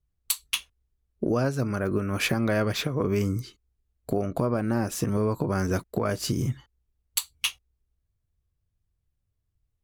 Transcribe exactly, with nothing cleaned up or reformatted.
Waaza Marago noshangayo abashaho baingi kwonka abanaasi nibo bakubanza kukwakira.